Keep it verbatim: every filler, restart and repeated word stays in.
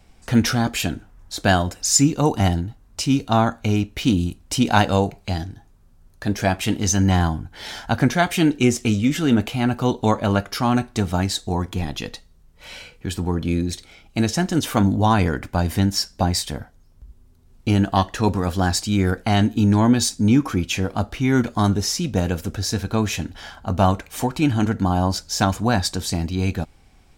Contraption, spelled C O N T R A P T I O N. Contraption is a noun. A contraption is a usually mechanical or electronic device or gadget. Here's the word used in a sentence from Wired by Vince Beister. In October of last year, an enormous new creature appeared on the seabed of the Pacific Ocean, about fourteen hundred miles southwest of San Diego.